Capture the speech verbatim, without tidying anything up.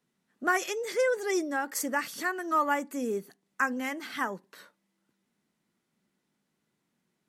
Mae unrhyw ddraenog sydd allan yng ngolau dydd angen help.